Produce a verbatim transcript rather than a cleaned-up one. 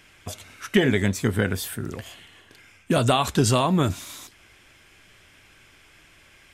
Stelligens gefälles für. Ja, dachte Same.